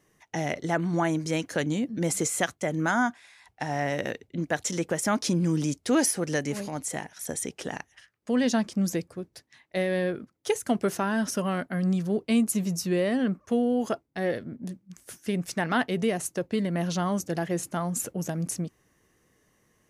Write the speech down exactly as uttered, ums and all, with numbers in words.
euh, la moins bien connue, mais c'est certainement euh, une partie de l'équation qui nous lie tous au-delà des oui. frontières, ça c'est clair. Pour les gens qui nous écoutent, euh, qu'est-ce qu'on peut faire sur un, un niveau individuel pour euh, finalement aider à stopper l'émergence de la résistance aux antimicribiens?